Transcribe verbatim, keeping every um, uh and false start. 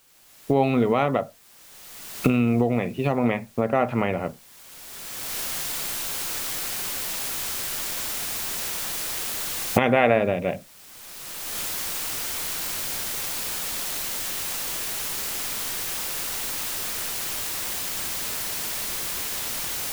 วงหรือว่าแบบอืมวงไหนที่ชอบบ้างไหมแล้วก็ทำไมเหรอครับอ่าได้ได้ได้ได้